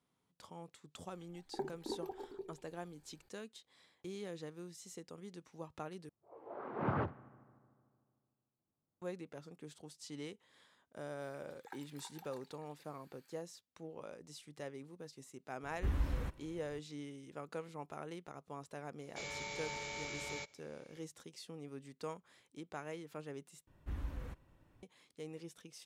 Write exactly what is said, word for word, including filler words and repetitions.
trente ou trois minutes comme sur Instagram et TikTok. Et euh, j'avais aussi cette envie de pouvoir parler de avec des personnes que je trouve stylées. Euh, et je me suis dit, bah, autant faire un podcast pour euh, discuter avec vous parce que c'est pas mal. Et euh, j'ai, enfin, comme j'en parlais par rapport à Instagram et à TikTok, il y avait cette euh, restriction au niveau du temps. Et pareil, enfin, j'avais testé. Il y a une restriction